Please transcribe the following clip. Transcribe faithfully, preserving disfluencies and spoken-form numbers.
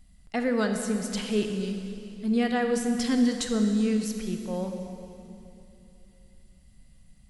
Everyone seems to hate me, and yet I was intended to amuse people.